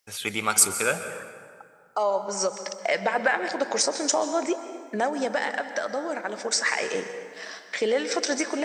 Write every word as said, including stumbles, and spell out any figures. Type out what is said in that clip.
ثري دي ماكس وكده. اه بالظبط. بعد بقى ما اخد الكورسات ان شاء الله دي، ناويه بقى ابدا ادور على فرصه حقيقيه. خلال الفتره دي كلها